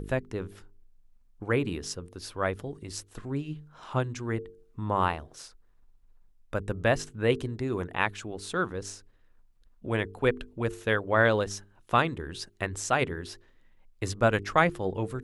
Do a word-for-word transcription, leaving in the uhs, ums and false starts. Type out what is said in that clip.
effective radius of this rifle is three hundred miles. But the best they can do in actual service, when equipped with their wireless finders and sighters, is but a trifle over